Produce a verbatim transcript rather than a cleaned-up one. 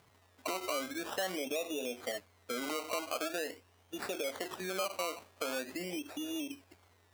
گفت از دوستم مداد گرفتم. بهو گفتم خوبه. بیشه داخل چیزی نخواست. فرازی چی؟